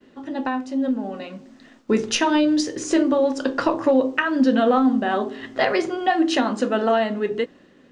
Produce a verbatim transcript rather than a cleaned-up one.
Up and about in the morning. With chimes, cymbals, a cockerel and an alarm bell, there is no chance of a lion with this.